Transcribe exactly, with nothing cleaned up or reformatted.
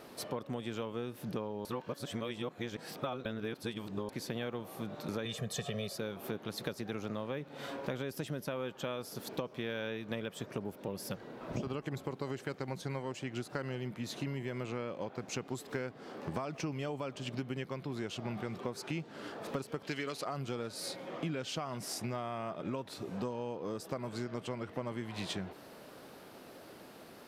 Sport młodzieżowy do do seniorów zajęliśmy trzecie miejsce w klasyfikacji drużynowej, także jesteśmy cały czas w topie najlepszych klubów w Polsce. Przed rokiem sportowy świat emocjonował się Igrzyskami Olimpijskimi. Wiemy, że o tę przepustkę walczył, miał walczyć, gdyby nie kontuzja, Szymon Piątkowski. W perspektywie Los Angeles, ile szans na lot do Stanów Zjednoczonych panowie widzicie?